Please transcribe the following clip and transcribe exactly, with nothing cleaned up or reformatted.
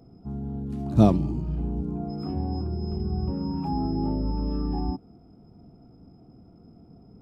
Come.